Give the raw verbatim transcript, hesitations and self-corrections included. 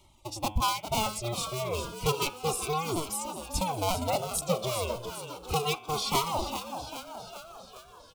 It's the podcast you're streaming. Connect the slums. Tell us what it's to do. Connect the show.